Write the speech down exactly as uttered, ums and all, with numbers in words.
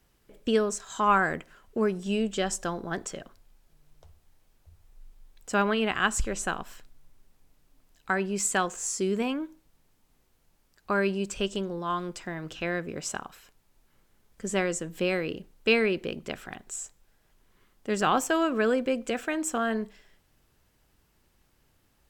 it feels hard or you just don't want to. So I want you to ask yourself, are you self-soothing or are you taking long-term care of yourself? Because there is a very, very big difference. There's also a really big difference on